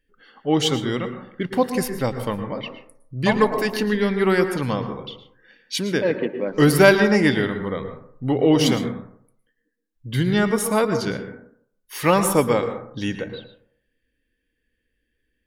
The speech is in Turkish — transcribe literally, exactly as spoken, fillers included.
Ocean diyorum. Bir podcast platformu var. bir nokta iki milyon euro yatırım aldılar. Şimdi özelliğine geliyorum buranın. Bu Ocean'ın. Dünyada sadece Fransa'da lider.